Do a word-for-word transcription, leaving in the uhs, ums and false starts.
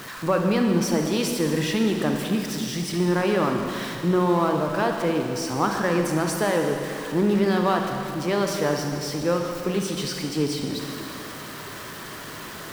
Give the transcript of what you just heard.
в обмен на содействие в решении конфликта с жителями района. Но адвокаты и сама Хараидзе настаивают, она не виновата. Дело связано с ее политической деятельностью.